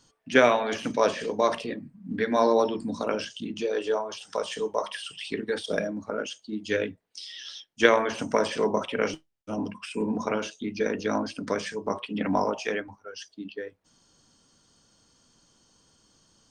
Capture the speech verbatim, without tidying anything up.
Jai Vishnu Pad Bhakti, Bimala Vadut Maharaj ki Jai, Jai Vishnu Pad Bhakti Sudhir Goswami Maharaj ki Jai, Jai Vishnu Pad Bhakti Rajdhan Madhusudan Maharaj ki Jai, Jai Vishnu Pad Bhakti Nirmala Acharya Maharaj ki Jai.